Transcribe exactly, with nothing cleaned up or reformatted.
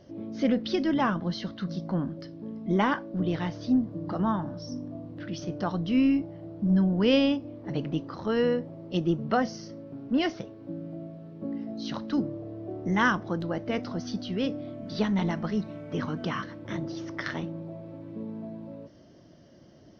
C'est le pied de l'arbre surtout qui compte, là où les racines commencent. Plus c'est tordu, noué, avec des creux et des bosses, mieux c'est. Surtout, l'arbre doit être situé bien à l'abri des regards indiscrets.